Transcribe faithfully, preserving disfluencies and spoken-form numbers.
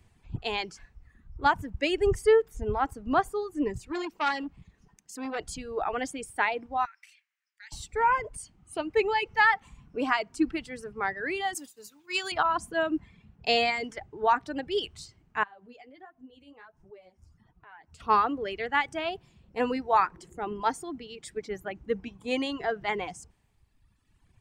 and lots of bathing suits and lots of mussels, and it's really fun. So we went to, I want to say Sidewalk Restaurant, something like that. We had two pitchers of margaritas, which was really awesome, and walked on the beach. Uh, we ended up meeting up with uh, Tom later that day, and we walked from Muscle Beach, which is like the beginning of Venice,